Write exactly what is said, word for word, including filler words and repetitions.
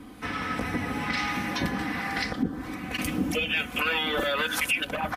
Agent three, uh, let's get you back.